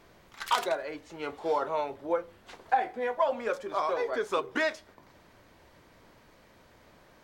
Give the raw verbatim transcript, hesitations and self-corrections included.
I got an A T M card, homeboy. Hey, Pam, roll me up to the oh, store. Ain't right this a bitch?